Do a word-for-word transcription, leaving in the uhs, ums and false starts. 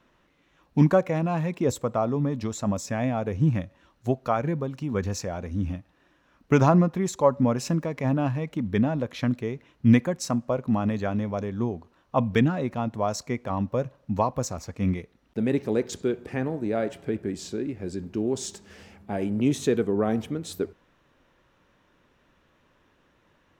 उनका कहना है कि अस्पतालों में जो समस्याएं आ रही हैं वो कार्यबल की वजह से आ रही हैं। प्रधानमंत्री स्कॉट मॉरिसन का कहना है कि बिना लक्षण के निकट संपर्क माने जाने वाले लोग अब बिना एकांतवास के काम पर वापस आ सकेंगे। The medical expert panel, the A H P P C, has endorsed a new set of arrangements that